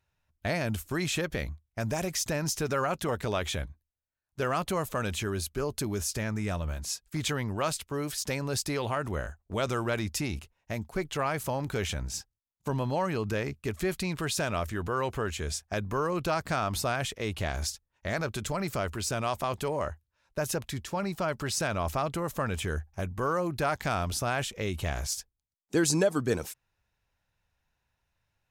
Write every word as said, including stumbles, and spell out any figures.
And free shipping, and that extends to their outdoor collection. Their outdoor furniture is built to withstand the elements, featuring rust-proof stainless steel hardware, weather-ready teak, and quick-dry foam cushions. For Memorial Day, get fifteen percent off your Burrow purchase at burrow.com slash ACAST and up to twenty-five percent off outdoor. That's up to twenty-five percent off outdoor furniture at burrow.com slash ACAST. There's never been a...